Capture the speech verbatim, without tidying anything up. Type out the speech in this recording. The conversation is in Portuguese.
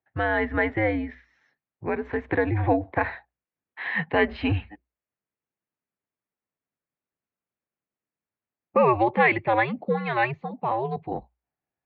Mas, mas é isso. Agora eu só espero ele voltar. Tadinho. Pô, eu vou voltar, ele tá lá em Cunha, lá em São Paulo, pô.